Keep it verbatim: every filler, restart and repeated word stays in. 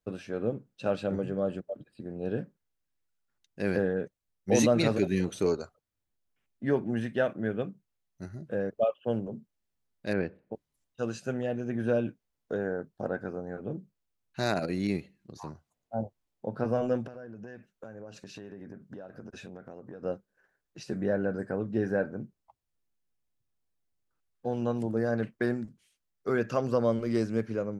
çalışıyordum. Hı Çarşamba, hı. cuma, cumartesi günleri. Evet. Ee, Müzik Oradan mi kazan. yapıyordun yoksa orada? Yok, müzik yapmıyordum. Hı hı. Ee, garsondum. Evet. O- Çalıştığım yerde de güzel e, para kazanıyordum. Ha, iyi o zaman. Yani o kazandığım parayla da hep hani başka şehire gidip bir arkadaşımla kalıp ya da işte bir yerlerde kalıp gezerdim. Ondan dolayı yani benim öyle tam zamanlı gezme planım